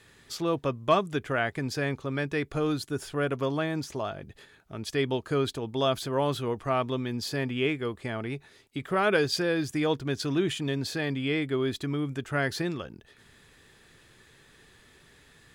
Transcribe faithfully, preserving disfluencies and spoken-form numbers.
slope above the track in San Clemente posed the threat of a landslide. Unstable coastal bluffs are also a problem in San Diego County. Icrata says the ultimate solution in San Diego is to move the tracks inland.